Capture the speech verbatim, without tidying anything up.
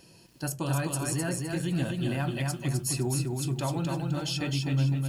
dass bereits sehr, sehr geringe Lärmexposition zu dauernden Hörschädigungen